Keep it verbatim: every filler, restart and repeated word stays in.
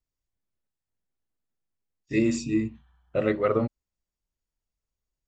Sí, sí, la recuerdo.